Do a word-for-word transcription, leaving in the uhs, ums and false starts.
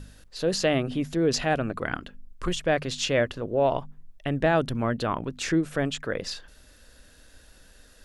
So saying, he threw his hat on the ground, pushed back his chair to the wall, and bowed to Mordaunt with true French grace.